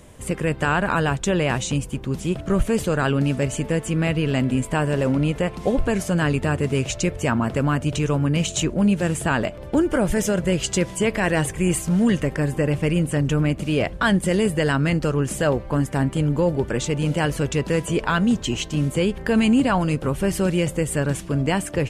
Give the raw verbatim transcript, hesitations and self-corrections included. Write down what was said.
Secretar al aceleiași instituții, profesor al Universității Maryland din Statele Unite, o personalitate de excepție a matematicii românești și universale. Un profesor de excepție care a scris multe cărți de referință în geometrie. A înțeles de la mentorul său, Constantin Gogu, președinte al Societății Amicii Științei, că menirea unui profesor este să răspândească